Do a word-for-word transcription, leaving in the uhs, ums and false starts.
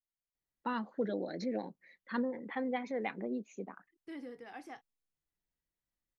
啊，护着我这种，他们他们家是两个一起打。对对对，而且